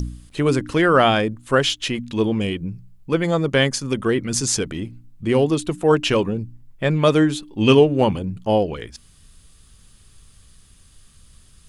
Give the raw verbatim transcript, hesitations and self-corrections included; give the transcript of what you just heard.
She was a clear-eyed, fresh-cheeked little maiden, living on the banks of the great Mississippi, the oldest of four children, and mother's little woman always.